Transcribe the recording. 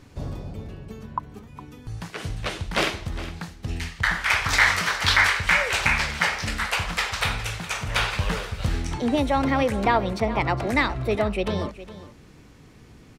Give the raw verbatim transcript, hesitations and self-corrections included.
影片中，他为频道名称感到苦恼，最终决定以。